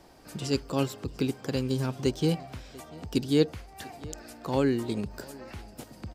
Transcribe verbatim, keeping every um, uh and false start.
जैसे कॉल्स पर क्लिक करेंगे, यहाँ पर देखिए क्रिएट कॉल लिंक,